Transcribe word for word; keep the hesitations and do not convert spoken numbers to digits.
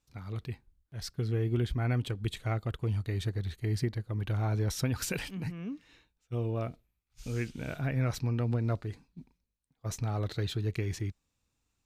állati eszköz végül, és már nem csak bicskákat, konyhakéseket is készítek, amit a háziasszonyok szeretnek. Uh-huh. Szóval én azt mondom, hogy napi használatra is ugye készít.